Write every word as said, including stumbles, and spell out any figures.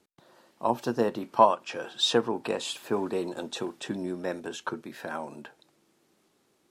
After their departure, several guests filled in until two new members could be found.